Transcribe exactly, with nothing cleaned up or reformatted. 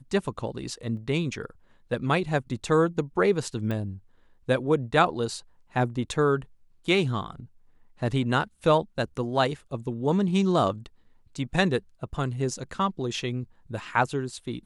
difficulties and danger that might have deterred the bravest of men, that would doubtless have deterred Gahan, had he not felt that the life of the woman he loved depended upon his accomplishing the hazardous feat.